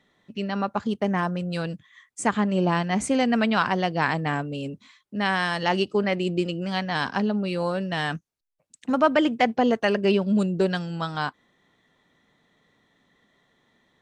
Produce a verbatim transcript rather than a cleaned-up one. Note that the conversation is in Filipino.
na mapakita namin yun sa kanila na sila naman yung aalagaan namin. Na lagi ko nadidinig nga na, alam mo yun, na mababaligtad pala talaga yung mundo ng mga